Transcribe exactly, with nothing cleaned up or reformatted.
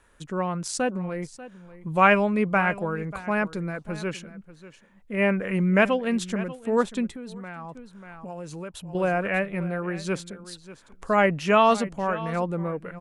drawn suddenly, violently backward, and clamped in that position, and a metal instrument forced into his mouth while his lips bled in their resistance, pried jaws apart and held them open.